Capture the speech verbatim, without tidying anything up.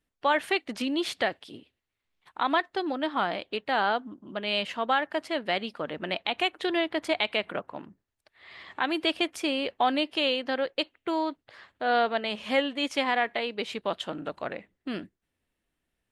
Perfect জিনিসটা কি? আমার তো মনে হয় এটা মানে সবার কাছে ভ্যারি করে, মানে এক একজনের কাছে এক এক রকম। আমি দেখেছি অনেকেই ধরো একটু আহ, মানে হেলদি চেহারাটাই বেশি পছন্দ করে। হুম।